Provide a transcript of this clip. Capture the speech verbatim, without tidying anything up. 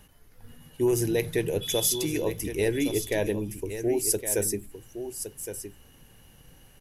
He was elected a trustee of the Airy Academy for four successive